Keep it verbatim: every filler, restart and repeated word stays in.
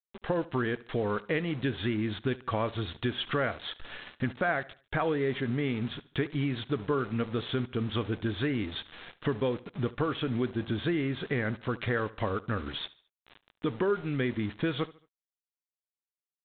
appropriate for any disease that causes distress. In fact, palliation means to ease the burden of the symptoms of a disease for both the person with the disease and for care partners. The burden may be physical,